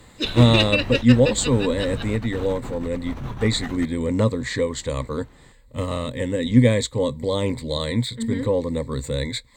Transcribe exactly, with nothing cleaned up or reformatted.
Uh, but you also, at the end of your long form, then you basically do another showstopper, uh, and uh, you guys call it Blind Lines. It's mm-hmm. been called a number of things.